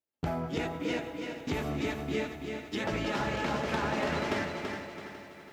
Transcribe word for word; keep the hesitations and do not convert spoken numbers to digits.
Yip, yip, yip, yip, yip, yip, yip, yippee-yi-yi-yi.